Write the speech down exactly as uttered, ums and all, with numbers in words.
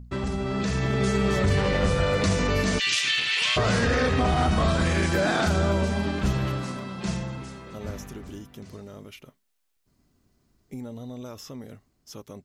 Han läste rubriken på den översta. Innan han hann läsa mer satt han